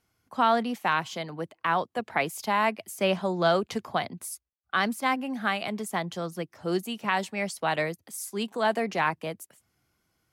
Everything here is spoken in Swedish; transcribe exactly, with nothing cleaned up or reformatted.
quality fashion without the price tag, say hello to Quince. I'm snagging high-end essentials like cozy cashmere sweaters, sleek leather jackets,